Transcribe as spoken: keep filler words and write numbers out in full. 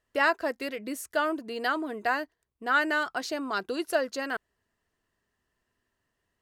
त्या खातीर डिस्कावंट दिना म्हणटा ना ना अशें मातूय चलचें ना.